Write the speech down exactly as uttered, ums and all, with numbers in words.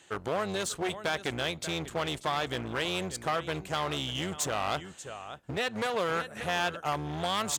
Born this week back in nineteen twenty-five in Rains, Carbon County, Utah, Ned Miller had a monster